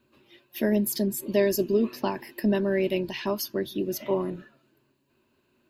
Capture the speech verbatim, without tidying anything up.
For instance, there is a blue plaque commemorating the house where he was born.